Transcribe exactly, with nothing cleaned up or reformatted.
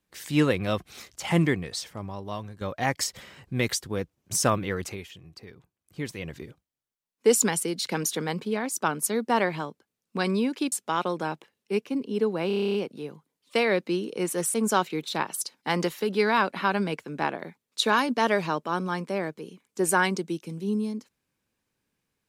feeling of tenderness from a long-ago ex mixed with some irritation, too. Here's the interview. This message comes from N P R sponsor BetterHelp. When you keep bottled up, it can eat away at you. Therapy is a things off your chest and to figure out how to make them better. Try BetterHelp Online Therapy, designed to be convenient,